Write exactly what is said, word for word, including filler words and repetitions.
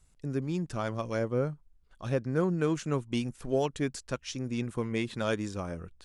In the meantime, however, I had no notion of being thwarted touching the information I desired.